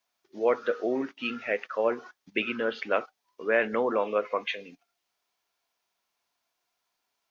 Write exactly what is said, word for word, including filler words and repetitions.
What the old king had called "beginner's luck" were no longer functioning.